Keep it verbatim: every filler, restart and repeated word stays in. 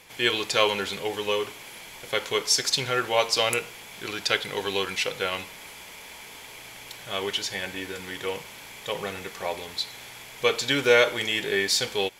be able to tell when there's an overload. If I put sixteen hundred watts on it, it'll detect an overload and shut down, uh, which is handy. Then we don't don't run into problems. But to do that, we need a simple